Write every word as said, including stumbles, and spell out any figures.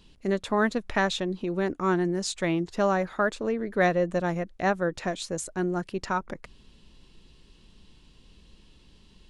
In a torrent of passion he went on in this strain till I heartily regretted that I had ever touched this unlucky topic.